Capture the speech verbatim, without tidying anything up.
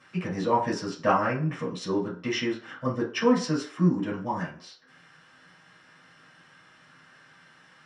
and his officers dined from silver dishes on the choicest food and wines.